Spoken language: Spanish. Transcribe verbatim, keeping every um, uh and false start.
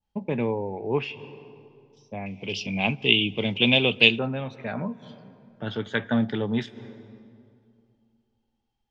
No, pero, ush, o sea, impresionante. Y, por ejemplo, en el hotel donde nos quedamos, pasó exactamente lo mismo.